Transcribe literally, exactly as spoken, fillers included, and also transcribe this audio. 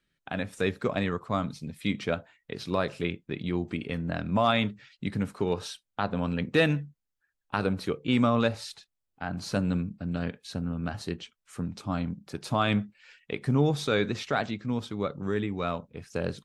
And if they've got any requirements in the future, it's likely that you'll be in their mind. You can, of course, add them on LinkedIn, add them to your email list, and send them a note, send them a message from time to time. It can also, this strategy can also work really well if there's